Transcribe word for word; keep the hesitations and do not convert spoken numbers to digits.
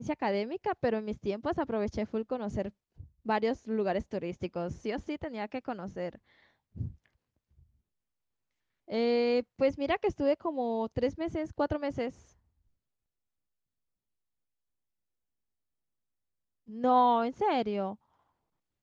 académica, pero en mis tiempos aproveché full conocer varios lugares turísticos. Sí o sí tenía que conocer. Eh, pues mira que estuve como tres meses, cuatro meses. No, en serio.